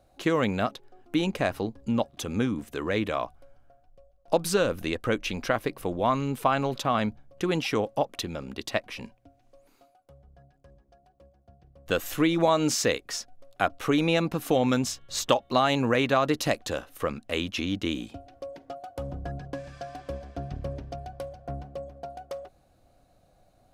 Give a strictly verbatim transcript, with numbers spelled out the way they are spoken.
Curing nut, being careful not to move the radar. Observe the approaching traffic for one final time to ensure optimum detection. The three one six, a premium performance stop-line radar detector from A G D.